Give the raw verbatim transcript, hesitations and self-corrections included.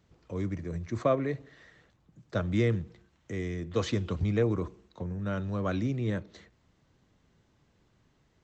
o híbridos enchufables. También eh, doscientos mil euros con una nueva línea